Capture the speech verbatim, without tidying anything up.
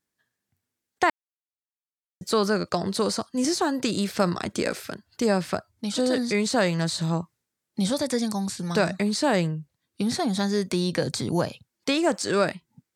带做这个工作的时候，你是算第一份吗？第二份？第二份。你说就是云摄影的时候。你说在这间公司吗？对，云摄影，云摄影算是第一个职位，第一个职位。